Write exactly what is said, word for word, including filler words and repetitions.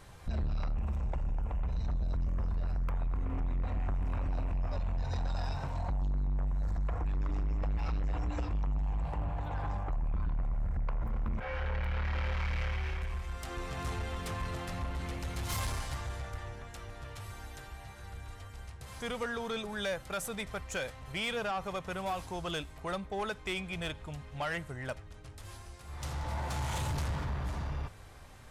திருவள்ளூரில் உள்ள பிரசித்தி பெற்ற வீரராகவ பெருமாள் கோவிலில் குளம் போல தேங்கி நிற்கும் மழை வெள்ளம்.